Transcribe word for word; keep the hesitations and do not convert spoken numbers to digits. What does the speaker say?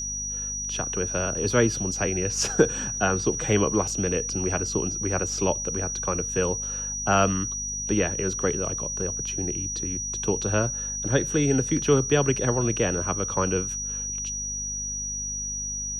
chat with her. It was very spontaneous. um, sort of came up last minute, and we had a sort of we had a slot that we had to kind of fill. Um, but yeah, it was great that I got the opportunity to to talk to her, and hopefully in the future we'll be able to get her on again and have a kind of